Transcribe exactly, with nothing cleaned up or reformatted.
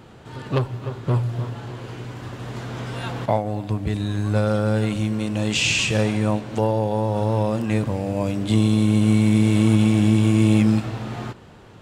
Loh, loh. A'udzu billahi minasy syaithanir rajim.